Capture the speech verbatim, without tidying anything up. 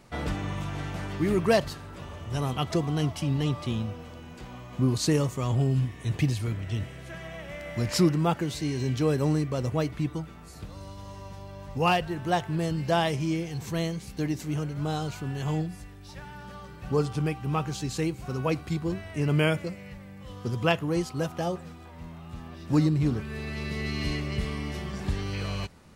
We regret that on October nineteen nineteen, we will sail for our home in Petersburg, Virginia, where true democracy is enjoyed only by the white people. Why did black men die here in France, thirty-three hundred miles from their home? Was it to make democracy safe for the white people in America, with the black race left out? William Hewlett.